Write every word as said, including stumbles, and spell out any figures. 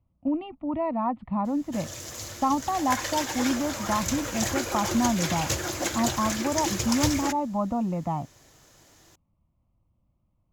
ᱩᱱᱤ ᱯᱩᱨᱟᱹ ᱨᱟᱡᱽ ᱜᱷᱟᱨᱚᱸᱡᱽ ᱨᱮ ᱥᱟᱣᱛᱟ ᱞᱟᱠᱪᱟᱨ ᱯᱚᱨᱤᱵᱮᱥ ᱜᱟᱹᱦᱤᱨ ᱮᱥᱮᱨ ᱯᱟᱥᱱᱟᱣ ᱞᱮᱫᱟᱭ ᱟᱨ ᱟᱠᱵᱚᱨᱟᱜ ᱡᱤᱭᱚᱱ ᱫᱷᱟᱨᱟᱭ ᱵᱚᱫᱚᱞ ᱞᱮᱫᱟᱭ ᱾